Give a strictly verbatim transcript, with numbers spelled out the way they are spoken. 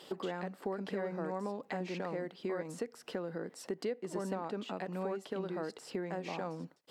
ground at four comparing normal and impaired hearing, six kilohertz. The dip is a symptom of noise-induced hearing loss.